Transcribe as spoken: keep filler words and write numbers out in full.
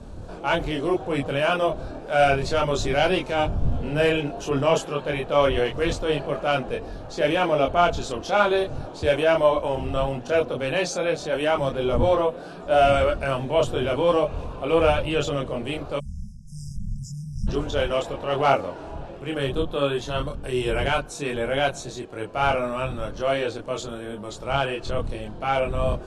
Anche il gruppo italiano eh, diciamo, si radica nel, sul nostro territorio e questo è importante. Se abbiamo la pace sociale, se abbiamo un, un certo benessere, se abbiamo del lavoro, eh, un posto di lavoro, allora io sono convinto di giungere al nostro traguardo. Prima di tutto diciamo, i ragazzi e le ragazze si preparano, hanno una gioia se possono dimostrare ciò che imparano.